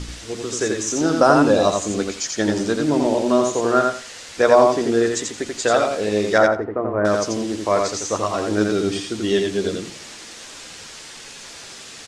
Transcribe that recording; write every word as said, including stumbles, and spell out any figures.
Hurda serisini ben de aslında küçükken izledim ama ondan sonra devam filmleri çıktıkça e, gerçekten hayatımın bir parçası haline dönüştü diyebilirim.